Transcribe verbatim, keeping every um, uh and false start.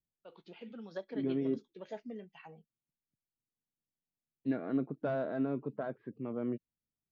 فكنت بحب المذاكره جدا، بس جميل. كنت بخاف من الامتحانات. لا، انا كنت انا كنت عكسك، ما بعملش